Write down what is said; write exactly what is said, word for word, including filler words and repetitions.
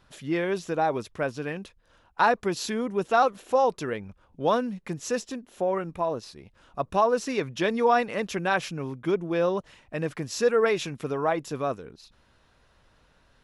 years that I was president, I pursued without faltering one consistent foreign policy, a policy of genuine international goodwill and of consideration for the rights of others.